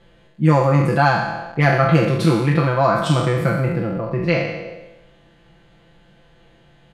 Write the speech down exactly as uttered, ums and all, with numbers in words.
Jag var inte där. Det hade varit helt otroligt om jag var, eftersom att jag är född nittonhundraåttiotre.